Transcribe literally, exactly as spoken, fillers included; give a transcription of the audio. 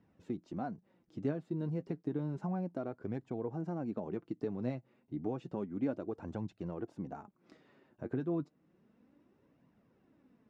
수 있지만 기대할 수 있는 혜택들은 상황에 따라 금액적으로 환산하기가 어렵기 때문에 무엇이 더 유리하다고 단정짓기는 어렵습니다. 그래도